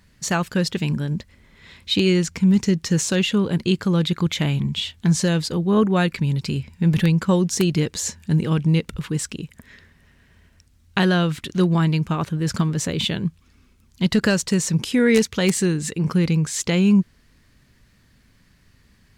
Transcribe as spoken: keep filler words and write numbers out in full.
south coast of England. She is committed to social and ecological change and serves a worldwide community in between cold sea dips and the odd nip of whiskey. I loved the winding path of this conversation. It took us to some curious places, including staying